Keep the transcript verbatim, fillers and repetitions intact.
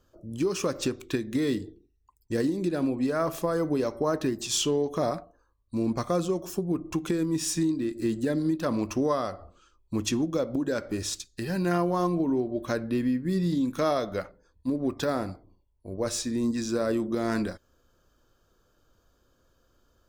Joshua Cheptegei yayingira mu byafaayo bwe yakwata ekisooka mu mpaka z'okufubuttuka emisinde egya mita mutwalo mu kibuga Budapest era n'awangula obukadde bibiri nkaaga mu butaano obwa siringi za Uganda.